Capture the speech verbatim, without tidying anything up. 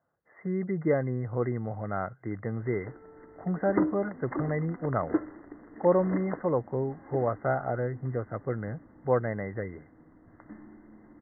सि बिगियानि हरि महना लिरदों जे खुंसारिफोर जोबखांनायनि उनाव करमनि सल'खौ हौवासा आरो हिनजावसाफोरनो बरनायनाय जायो।